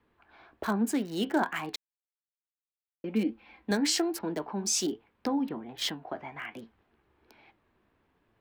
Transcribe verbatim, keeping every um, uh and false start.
棚子一个挨着绿，能生存的空隙都有人生活在那里。